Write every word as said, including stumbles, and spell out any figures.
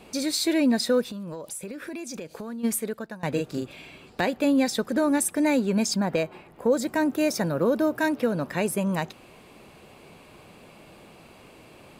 はちじゅっしゅるいの商品をセルフレジで購入することができ、売店や食堂が少ない夢洲で工事関係者の労働環境の改善が